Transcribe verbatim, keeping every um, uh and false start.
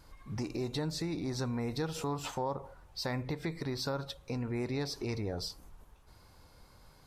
The agency is a major source for scientific research in various areas.